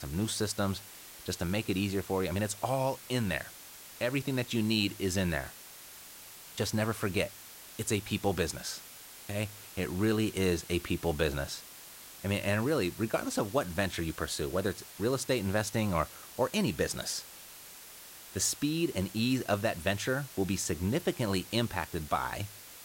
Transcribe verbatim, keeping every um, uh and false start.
some new systems, just to make it easier for you. I mean, it's all in there. Everything that you need is in there. Just never forget, it's a people business, okay? It really is a people business. I mean, and really, regardless of what venture you pursue, whether it's real estate investing or, or any business, the speed and ease of that venture will be significantly impacted by